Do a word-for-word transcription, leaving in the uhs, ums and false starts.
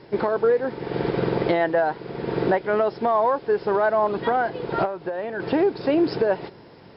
carburetor and uh, making a little small orifice right on the front of the inner tube seems to